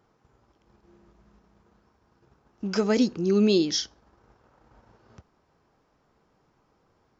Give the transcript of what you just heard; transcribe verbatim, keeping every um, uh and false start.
говорить не умеешь